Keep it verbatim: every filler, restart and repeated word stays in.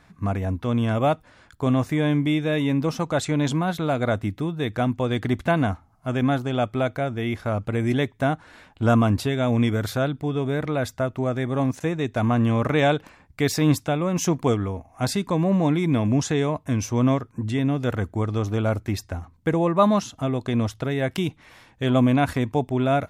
María Antonia Abad conoció en vida y en dos ocasiones más la gratitud de Campo de Criptana. Además de la placa de hija predilecta, la manchega universal pudo ver la estatua de bronce de tamaño real que se instaló en su pueblo, así como un molino museo en su honor lleno de recuerdos del artista. Pero volvamos a lo que nos trae aquí, el homenaje popular